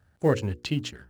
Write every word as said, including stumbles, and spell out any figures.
fortunate teacher.